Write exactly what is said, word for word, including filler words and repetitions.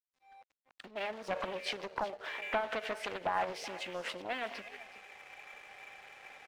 menos acometido com tanta facilidade assim, de movimento,